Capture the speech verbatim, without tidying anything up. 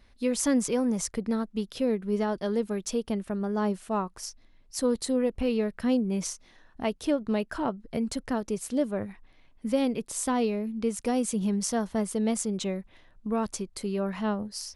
Your son's illness could not be cured without a liver taken from a live fox. So to repay your kindness, I killed my cub and took out its liver. Then its sire, disguising himself as a messenger, brought it to your house.